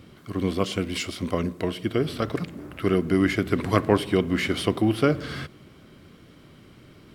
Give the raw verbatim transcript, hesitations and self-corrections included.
Równoznaczne z Mistrzostwem Polski to jest akurat, które odbyły się, ten Puchar Polski odbył się w Sokółce.